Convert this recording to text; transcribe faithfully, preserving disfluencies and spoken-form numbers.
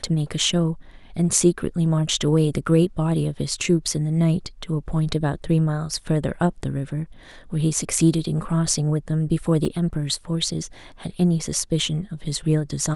to make a show, and secretly marched away the great body of his troops in the night to a point about three miles further up the river, where he succeeded in crossing with them before the emperor's forces had any suspicion of his real design.